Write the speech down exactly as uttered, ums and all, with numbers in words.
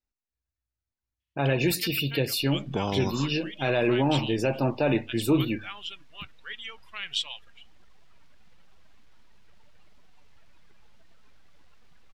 À la justification, je dis, à la louange des attentats les plus odieux.